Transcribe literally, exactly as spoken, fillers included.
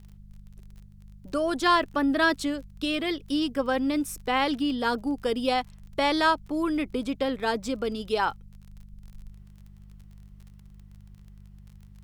दो ज्हार पंदरां च, केरल ई गवर्नेंस पैह्‌ल गी लागू करियै पैह्‌ला पूर्ण डिजिटल राज्य बनी गेआ।